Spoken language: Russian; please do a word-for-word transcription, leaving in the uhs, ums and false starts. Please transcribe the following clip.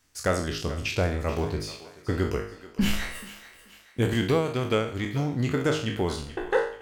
Сказывали, что мечтаю работать в ка гэ бэ. Я говорю, да, да, да. Говорит, ну никогда ж не поздно.